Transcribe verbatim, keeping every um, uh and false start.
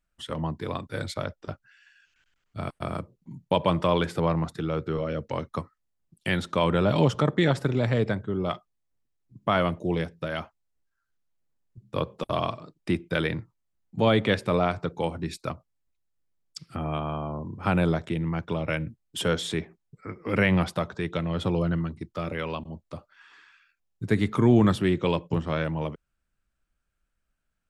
se oman tilanteensa, että ää, Papan tallista varmasti löytyy ajopaikka ensi kaudelle. Oscar Piastrille heitän kyllä päivän kuljettaja tota, tittelin vaikeista lähtökohdista. Ää, hänelläkin McLaren sössi rengastaktiikan olisi ollut enemmänkin tarjolla, mutta jotenkin kruunas viikonloppuun ajamalla